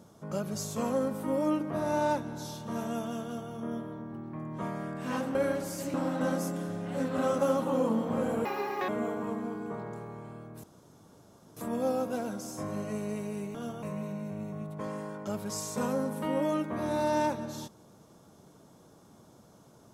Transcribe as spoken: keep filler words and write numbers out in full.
of his sorrowful passion. Have mercy on us and on the whole world, for the sake of his sorrowful passion.